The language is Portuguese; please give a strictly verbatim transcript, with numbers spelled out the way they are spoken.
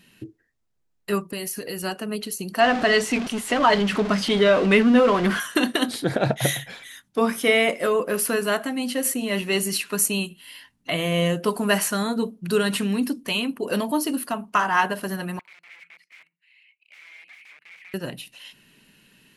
Eu penso exatamente assim. Cara, parece que, sei lá, a gente compartilha o mesmo neurônio. Porque eu, eu sou exatamente assim. Às vezes, tipo assim, é, eu tô conversando durante muito tempo, eu não consigo ficar parada fazendo a mesma coisa antes.